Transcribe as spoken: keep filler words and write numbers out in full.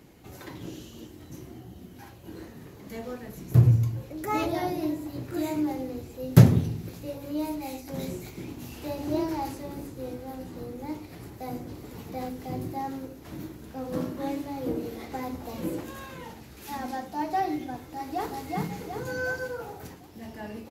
Debo resistir. Debo resistir amanecer. Tenía razón, tenía razón, cielo, cena, tacata como buena y patas. La batalla y batalla, ya, ya. La cabrita.